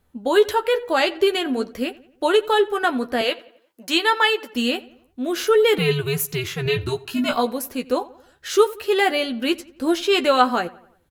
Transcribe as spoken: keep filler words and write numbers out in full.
বৈঠকের কয়েকদিনের মধ্যে পরিকল্পনা মোতাবেক ডিনামাইট দিয়ে মুশুল্লি রেলওয়ে স্টেশনের দক্ষিণে অবস্থিত শুভখিলা রেল ব্রিজ ধসিয়ে দেওয়া হয়।